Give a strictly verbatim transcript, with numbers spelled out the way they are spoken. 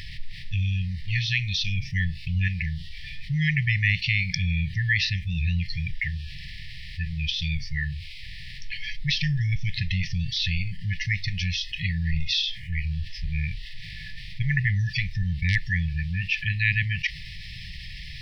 Um, using the software Blender, we're going to be making a very simple helicopter from this software. We start off with the default scene, which we can just erase right off the bat. I'm going to be working from a background image, and that image